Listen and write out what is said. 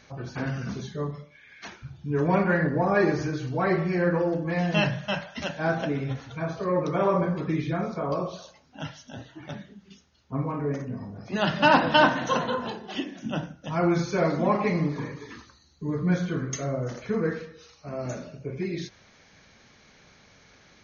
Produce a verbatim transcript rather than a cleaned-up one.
of San Francisco. And you're wondering, why is this white-haired old man at the pastoral development with these young fellows? I'm wondering, no. I was uh, walking with Mister Uh, Kubik uh, at the feast.